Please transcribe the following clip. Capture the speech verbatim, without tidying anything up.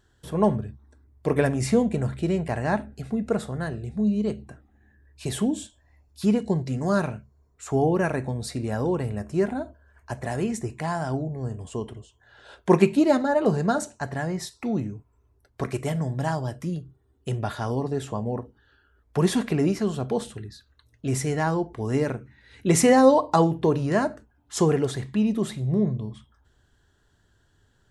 su nombre. Porque la misión que nos quiere encargar es muy personal, es muy directa. Jesús quiere continuar su obra reconciliadora en la tierra a través de cada uno de nosotros. Porque quiere amar a los demás a través tuyo. Porque te ha nombrado a ti, embajador de su amor. Por eso es que le dice a sus apóstoles, les he dado poder, les he dado autoridad sobre los espíritus inmundos.